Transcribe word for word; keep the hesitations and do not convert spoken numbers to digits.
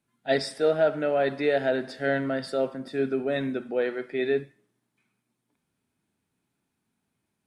"I still have no idea how to turn myself into the wind," the boy repeated.